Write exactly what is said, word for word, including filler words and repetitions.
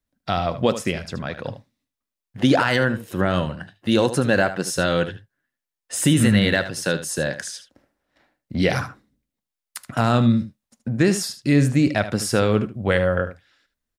Uh, what's, what's the answer, Michael? The Iron Throne, the ultimate episode, season eight, episode six. Yeah. Um, this is the episode where